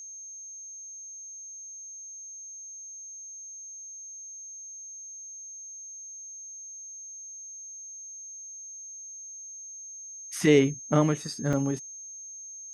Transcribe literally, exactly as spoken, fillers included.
Sei, amo esse, amo esse.